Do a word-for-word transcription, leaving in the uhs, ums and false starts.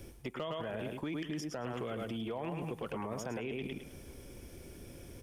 The crocodile quickly sprang toward the young hippopotamus and ate it.